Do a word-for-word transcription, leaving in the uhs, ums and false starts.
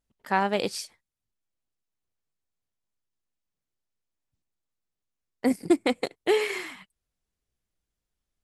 Kahve iç.